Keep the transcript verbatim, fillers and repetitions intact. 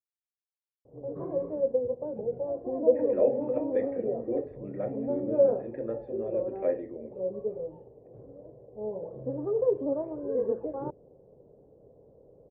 Wir brauchen abwechselnd Kurz- und Langfilme mit internationaler Beteiligung.